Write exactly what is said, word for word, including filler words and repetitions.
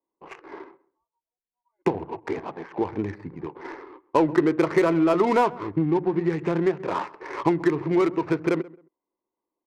Todo queda desguarnecido. Aunque me trajeran la luna, no podría echarme atrás. Aunque los muertos se estremecieran.